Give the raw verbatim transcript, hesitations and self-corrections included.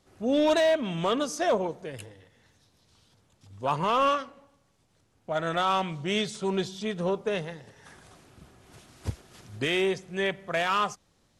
पूरे मन से होते हैं, वहां परिणाम भी सुनिश्चित होते हैं। देश ने प्रयास